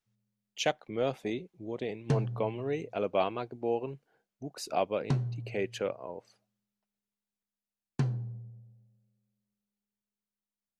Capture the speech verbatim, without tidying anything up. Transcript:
Chuck Murphy wurde in Montgomery, Alabama geboren, wuchs aber in Decatur auf.